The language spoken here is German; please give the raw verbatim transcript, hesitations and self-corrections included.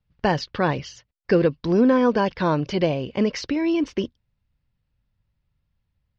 Best price. Go to Blue Nile dot com today and experience the